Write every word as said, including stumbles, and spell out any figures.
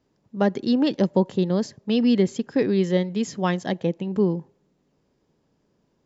but the image of volcanoes may be the secret reason these wines are getting boo